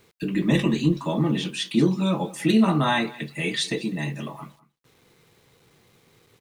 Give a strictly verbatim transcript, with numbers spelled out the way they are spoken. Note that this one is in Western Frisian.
It gemiddelde ynkommen is op Skylge op Flylân nei it heechste yn Nederlân.